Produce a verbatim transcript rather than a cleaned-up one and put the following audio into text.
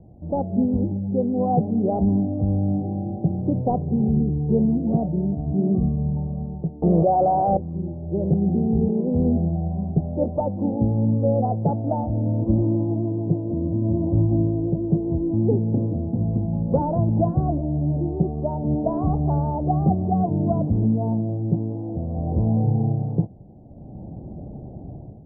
Tapi semua diam, tetapi semua bisu. Tinggal aku sendiri, terpaku menatap langit. Barangkali di sana ada jawabnya.